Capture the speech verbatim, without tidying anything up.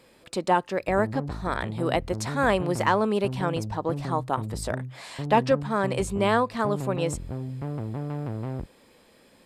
to Doctor Erica Pan, who at the time was Alameda County's public health officer. Doctor Pan is now California's